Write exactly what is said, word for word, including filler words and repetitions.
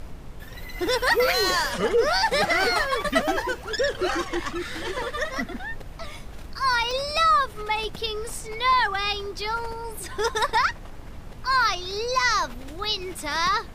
I love making snow angels. I love winter.